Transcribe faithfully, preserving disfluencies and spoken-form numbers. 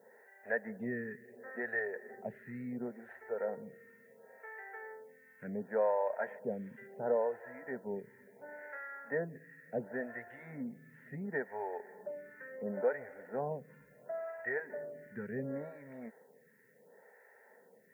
نه دیگه دل اسیر رو دوست دارم، همه جا اشکم سرازیره و دل از زندگی سیره و انگار این روزا دل داره میمیره.